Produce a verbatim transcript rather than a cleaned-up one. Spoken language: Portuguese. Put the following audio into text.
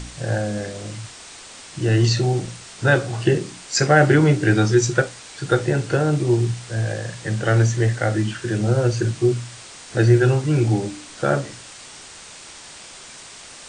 É, e é isso, né, porque você vai abrir uma empresa, às vezes você está você tá tentando é, entrar nesse mercado aí de freelancer e tudo, mas ainda não vingou, sabe?